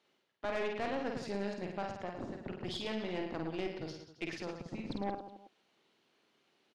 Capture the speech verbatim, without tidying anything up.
Para evitar las acciones nefastas se protegían mediante amuletos, exorcismo